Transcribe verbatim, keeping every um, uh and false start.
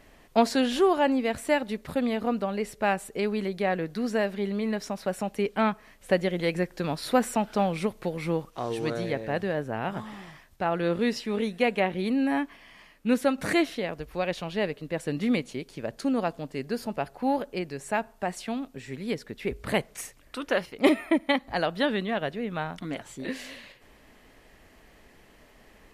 En ce jour anniversaire du premier homme dans l'espace, et oui les gars, le douze avril mille neuf cent soixante et un, c'est-à-dire il y a exactement soixante ans jour pour jour, oh je ouais. me dis il n'y a pas de hasard, oh. par le russe Youri Gagarin. Nous sommes très fiers de pouvoir échanger avec une personne du métier qui va tout nous raconter de son parcours et de sa passion. Julie, est-ce que tu es prête ? Tout à fait. Alors bienvenue à Radio Emma. Merci.